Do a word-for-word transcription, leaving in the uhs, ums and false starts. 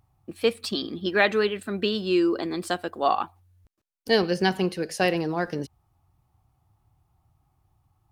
fifteen. He graduated from B U and then Suffolk Law. No, there's nothing too exciting in Larkin's.